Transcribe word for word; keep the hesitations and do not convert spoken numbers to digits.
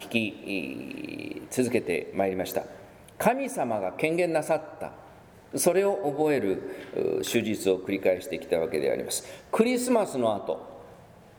聞き続けてまいりました。神様が権限なさった、それを覚える手術を繰り返してきたわけであります。クリスマスの後、